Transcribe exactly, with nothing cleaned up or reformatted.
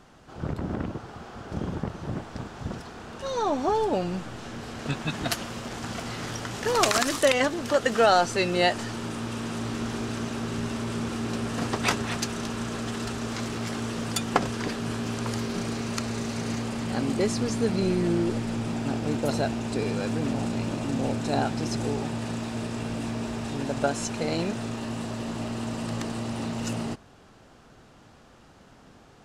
Oh, home. Oh, and I say I haven't put the grass in yet. And this was the view that we got up to every morning and walked out to school. And the bus came.